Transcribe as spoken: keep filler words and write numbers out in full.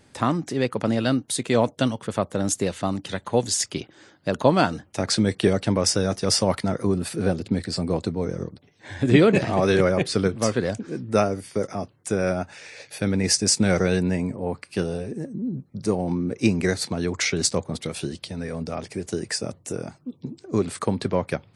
Tant i veckopanelen, psykiatern och författaren Stefan Krakowski. Välkommen! Tack så mycket. Jag kan bara säga att jag saknar Ulf väldigt mycket som gatuborgarråd. Du gör det? Ja, det gör jag absolut. Varför det? Därför att eh, feministisk snöröjning och eh, de ingrepp som har gjorts i Stockholmstrafiken är under all kritik. Så att eh, Ulf kom tillbaka.